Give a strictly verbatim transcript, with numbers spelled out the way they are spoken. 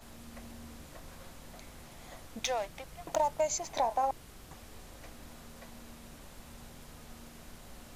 Джой, ты прям краткая сестра таланта.